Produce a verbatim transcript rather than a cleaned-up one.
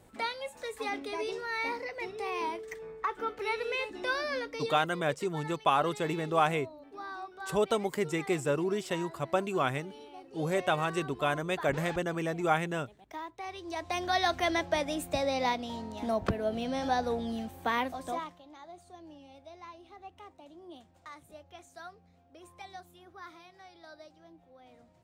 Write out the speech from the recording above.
tan especial que vino a R M Tech a comprarme todo lo que दुकान में अची मुंहिंजो पारो चढ़ी वेंदो आहे छो त मूंखे जेके ज़रूरी शयूं खपंदियूं आहिनि उहे तव्हां जे दुकान में कॾहिं बि न मिलंदियूं आहिनि। Catherine, ya tengo lo que me pediste de la niña. No, pero a mí me ha dado un infarto. O sea, que nada de eso es mío, es de la hija de Catherine. Así es que son, viste los hijos ajenos y lo de ellos en cuero.